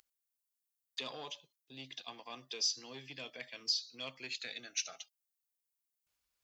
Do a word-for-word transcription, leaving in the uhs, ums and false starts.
Der Ort liegt am Rand des Neuwieder Beckens nördlich der Innenstadt.